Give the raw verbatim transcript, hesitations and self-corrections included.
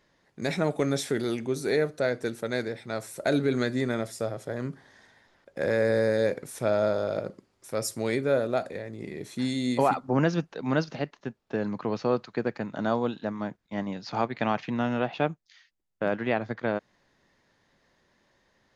ان احنا ما كناش في الجزئية بتاعة الفنادق، احنا في قلب المدينة نفسها، فاهم؟ آه ف فاسمه ايه ده، لا يعني في في هو بمناسبة بمناسبة حتة الميكروباصات وكده، كان أنا أول لما يعني صحابي كانوا عارفين إن أنا رايح شرم، فقالوا لي على فكرة